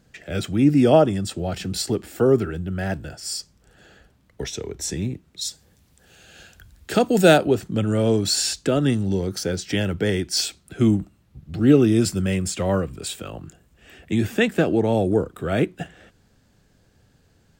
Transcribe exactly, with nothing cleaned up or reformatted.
as we, the audience, watch him slip further into madness. Or so it seems. Couple that with Monroe's stunning looks as Jana Bates, who really is the main star of this film, and you think that would all work, right?